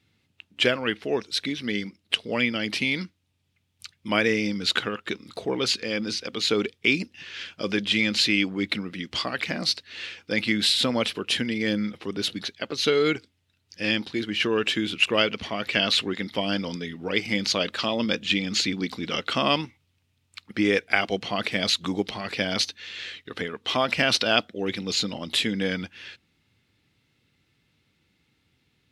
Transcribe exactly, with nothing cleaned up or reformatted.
January fourth, excuse me, twenty nineteen. My name is Kirk Corliss, and this is episode eight of the G N C Week in Review podcast. Thank you so much for tuning in for this week's episode. And please be sure to subscribe to podcasts where you can find on the right-hand side column at G N C weekly dot com, be it Apple Podcasts, Google Podcast, your favorite podcast app, or you can listen on TuneIn.